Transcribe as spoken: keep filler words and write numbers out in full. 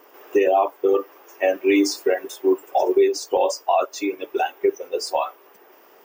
Thereafter, Henry's friends would always toss Archie in a blanket in the soil.